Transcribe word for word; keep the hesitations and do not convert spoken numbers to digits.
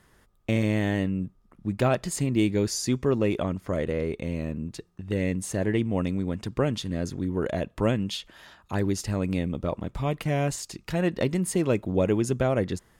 And we got to San Diego super late on Friday, and then Saturday morning we went to brunch. And as we were at brunch, I was telling him about my podcast. Kind of, I didn't say like what it was about. I just